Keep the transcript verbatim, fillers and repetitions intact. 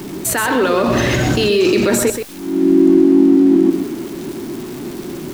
y, y pues sí.